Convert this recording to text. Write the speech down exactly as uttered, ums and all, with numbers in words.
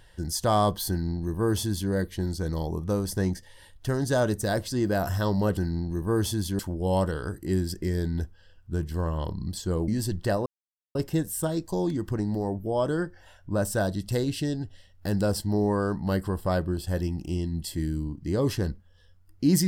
and stops and reverses directions and all of those things. Turns out it's actually about how much and reverses water is in the drum. So use a delicate cycle. You're putting more water, less agitation, and thus more microfibers heading into the ocean. Easy